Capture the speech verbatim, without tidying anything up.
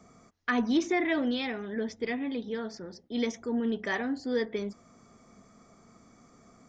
Allí se reunieron los tres religiosos y les comunicaron su detención.